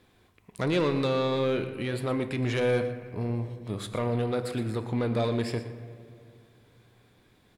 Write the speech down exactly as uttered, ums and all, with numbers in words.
A nielen je známy tým, že spravil o ňom Netflix dokument, ale my si